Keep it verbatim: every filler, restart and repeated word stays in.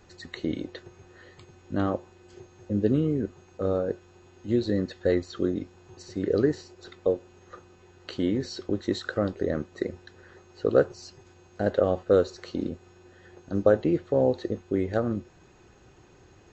to key it. Now in the new uh, user interface we see a list of keys which is currently empty. So let's add our first key, and by default, if we haven't